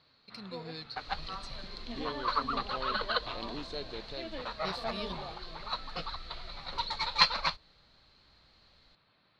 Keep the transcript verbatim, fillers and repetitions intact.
Deckengehüllt und erzählt. Wir frieren.